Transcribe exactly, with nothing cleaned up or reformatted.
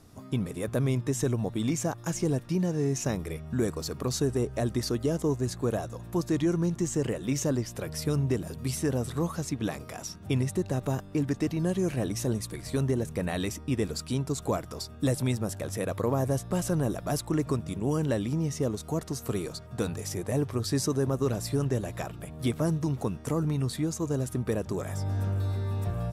Inmediatamente se lo moviliza hacia la tina de desangre, luego se procede al desollado o descuerado. Posteriormente se realiza la extracción de las vísceras rojas y blancas. En esta etapa, el veterinario realiza la inspección de las canales y de los quintos cuartos. Las mismas que al ser aprobadas pasan a la báscula y continúan la línea hacia los cuartos fríos, donde se da el proceso de maduración de la carne, llevando un control minucioso de las temperaturas.